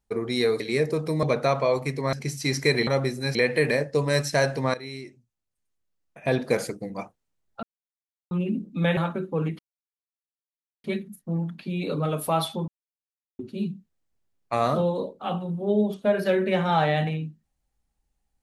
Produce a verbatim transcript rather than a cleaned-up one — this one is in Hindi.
जरूरी है उसके लिए, तो तुम बता पाओ कि तुम्हारा किस चीज के बिजनेस रिलेटेड है, तो मैं शायद तुम्हारी हेल्प कर सकूंगा। मैं यहाँ पे खोली थी फूड की, मतलब फास्ट फूड की। तो हाँ। अब वो उसका रिजल्ट यहाँ आया नहीं।